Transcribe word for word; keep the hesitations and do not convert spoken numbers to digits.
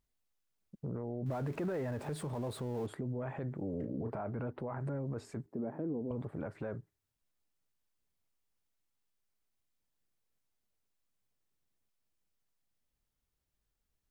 وبعد كده يعني تحسه خلاص هو اسلوب واحد و- وتعبيرات واحدة بس بتبقى حلوة برضه في الافلام.